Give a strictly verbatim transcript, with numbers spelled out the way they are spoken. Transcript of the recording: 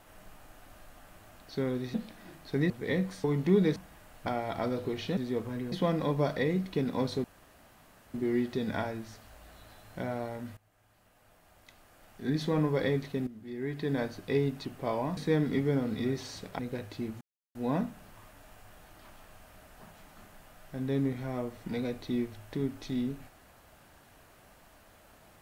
So this so this x. We do this uh, other question. This is your value. This one over eight can also be written as um, this one over eight can be written as eight power. Same even on this negative one. And then we have negative two t